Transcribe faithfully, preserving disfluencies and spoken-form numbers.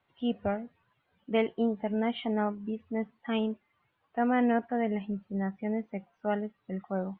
Skipper, del International Business Times, toma nota de las insinuaciones sexuales del juego.